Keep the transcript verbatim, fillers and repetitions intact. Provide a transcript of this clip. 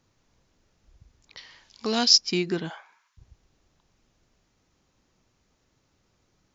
глаз тигра